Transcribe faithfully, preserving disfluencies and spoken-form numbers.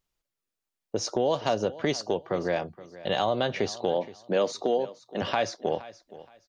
The school has a preschool program, an elementary school, middle school, and high school.